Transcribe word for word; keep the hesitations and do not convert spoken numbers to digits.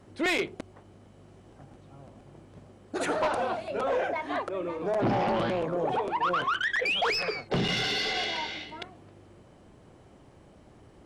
three. No, no, no, no, no, no, no, no.